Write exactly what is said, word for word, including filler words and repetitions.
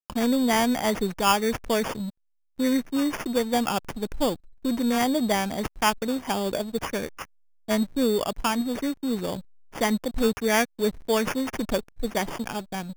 claiming them as his daughter's portion. He refused to give them up to the Pope, who demanded them as property held of the Church, and who, upon his refusal, sent the Patriarch with forces to take possession of them.